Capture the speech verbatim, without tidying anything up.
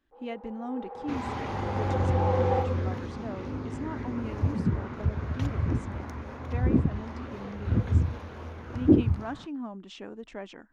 He had been loaned a key snake, which, as all country lovers know, is not only a useful but a beautiful snake, very friendly to human beings. And he came rushing home to show the treasure.